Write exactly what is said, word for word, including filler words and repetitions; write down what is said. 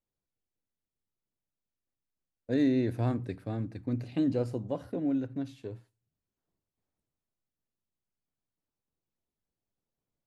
اي اي فهمتك فهمتك، وانت الحين جالس تضخم ولا تنشف؟